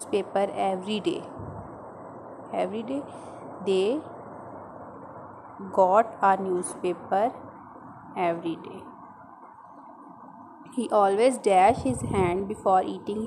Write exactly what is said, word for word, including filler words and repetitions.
paper every day. Every day they got a newspaper every day. He always dashed his hand before eating